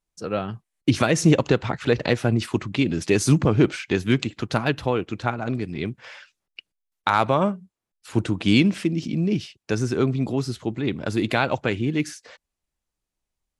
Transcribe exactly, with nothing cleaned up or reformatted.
oder? Ich weiß nicht, ob der Park vielleicht einfach nicht fotogen ist. Der ist super hübsch, der ist wirklich total toll, total angenehm. Aber fotogen finde ich ihn nicht. Das ist irgendwie ein großes Problem. Also egal, auch bei Helix,